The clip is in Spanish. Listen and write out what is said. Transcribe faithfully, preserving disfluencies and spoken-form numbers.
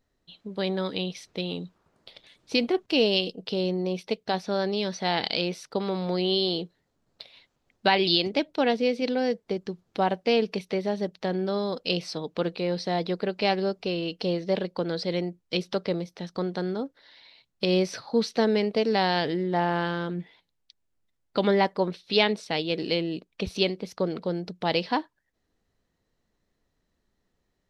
Bueno, este, siento que, que en este caso, Dani, o sea, es como muy valiente, por así decirlo, de, de tu parte el que estés aceptando eso, porque, o sea, yo creo que algo que, que es de reconocer en esto que me estás contando es justamente la, la, como la confianza y el, el que sientes con, con tu pareja.